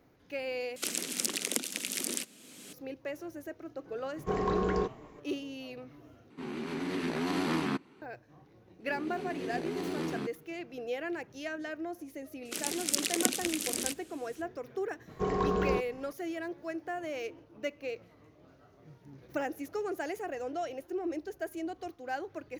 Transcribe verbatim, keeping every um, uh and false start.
que mil pesos ese protocolo de estación y gran barbaridad y desfachatez que vinieran aquí a hablarnos y sensibilizarnos de un tema tan importante como es la tortura y que no se dieran cuenta de, de que Francisco González Arredondo en este momento está siendo torturado porque